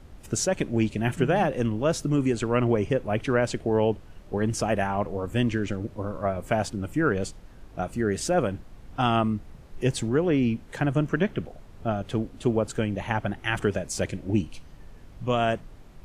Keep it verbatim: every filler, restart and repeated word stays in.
the second week, and after that, unless the movie is a runaway hit like Jurassic World or Inside Out or Avengers or, or uh, Fast and the Furious, uh, Furious seven, um, it's really kind of unpredictable uh, to to what's going to happen after that second week. But